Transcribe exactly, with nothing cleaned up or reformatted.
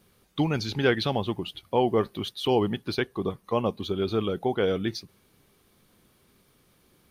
Tunnen siis midagi samasugust, aukartust, soovi mitte sekkuda, kannatusel ja selle kogejal lihtsalt